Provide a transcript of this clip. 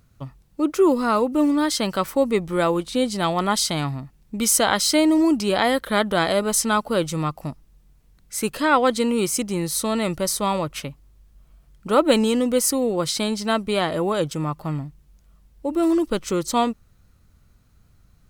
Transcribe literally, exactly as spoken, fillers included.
Woduru ha wobehunu ahyɛnkafo bebree a wogyinagyina wɔn ahyɛn ho. Bisa ahyɛn no mu die ayɛ krado a ɛbɛsena akɔ adwuma ko. Sika a wɔgye no yɛ sidi nson ne mpɛso anwɔtwe. Drɔbani no besi wo wɔ hyɛn gyinabea a ɛwɔ adwuma ko no. Wobehunu petrol tɔn